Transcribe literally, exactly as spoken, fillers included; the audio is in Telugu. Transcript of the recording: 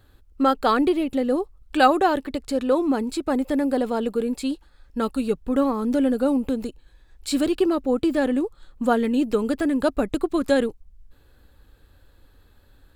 మా కాండిడేట్లలో క్లౌడ్ ఆర్కిటెక్చర్లో మంచి పనితనం గల వాళ్ళ గురించి నాకు ఎప్పుడూ ఆందోళనగా ఉంటుంది. చివరికి మా పోటీదారులు వాళ్ళని దొంగతనంగా పట్టుకుపోతారు.